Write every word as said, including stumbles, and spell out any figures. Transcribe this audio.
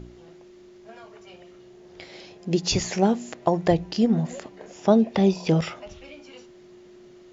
вячеслав алдакимов фантазер.